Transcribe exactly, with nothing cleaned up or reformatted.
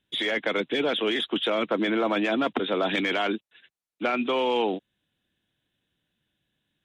de carreteras. Hoy escuchaba también en la mañana pues a la general dando